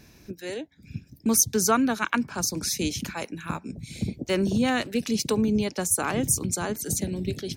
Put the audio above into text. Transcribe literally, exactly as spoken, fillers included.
will, muss besondere Anpassungsfähigkeiten haben. Denn hier wirklich dominiert das Salz und Salz ist ja nun wirklich